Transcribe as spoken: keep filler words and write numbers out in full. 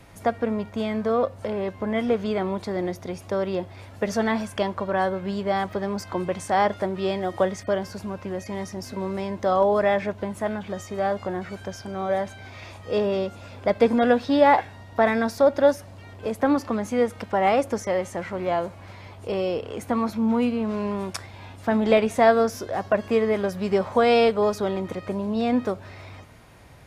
Está permitiendo eh, ponerle vida a mucho de nuestra historia, personajes que han cobrado vida, podemos conversar también o cuáles fueron sus motivaciones en su momento, ahora repensarnos la ciudad con las rutas sonoras. Eh, la tecnología para nosotros, estamos convencidos que para esto se ha desarrollado. Eh, estamos muy mm, familiarizados a partir de los videojuegos o el entretenimiento.